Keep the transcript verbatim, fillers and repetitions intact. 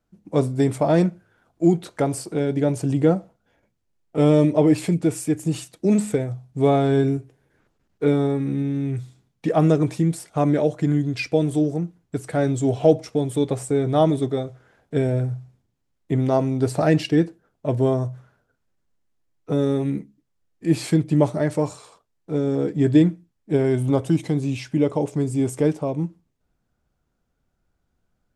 also den Verein und ganz, äh, die ganze Liga. Ähm, aber ich finde das jetzt nicht unfair, weil ähm, die anderen Teams haben ja auch genügend Sponsoren. Jetzt kein so Hauptsponsor, dass der Name sogar äh, im Namen des Vereins steht. Aber ähm, ich finde, die machen einfach äh, ihr Ding. Äh, natürlich können sie Spieler kaufen, wenn sie das Geld haben.